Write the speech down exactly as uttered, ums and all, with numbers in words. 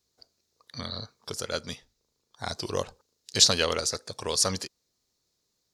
közeledni hátulról. És nagyjából ez lett a cross, amit